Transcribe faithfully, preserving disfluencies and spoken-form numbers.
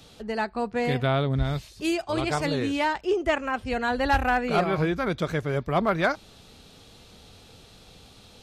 de la COPE. ¿Qué tal? Buenas. Y hoy Hola, es Carles. El Día Internacional de la Radio. Carles, ¿allí te han hecho jefe de programas ya?